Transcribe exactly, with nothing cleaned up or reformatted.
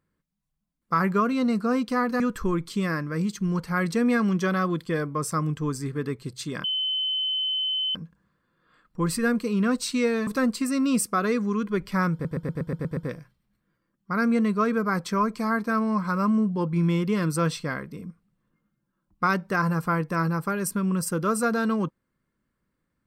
برگه‌ها یه نگاهی کردم و ترکی ان و هیچ مترجمی هم اونجا نبود که واسمون توضیح بده که چی ان. پرسیدم که اینا چیه؟ گفتن چیزی نیست، برای ورود به کمپ. منم یه نگاهی به بچه‌ها کردم و هممون با بیمیلی امضاش کردیم. بعد ده نفر ده نفر اسممون رو صدا زدن و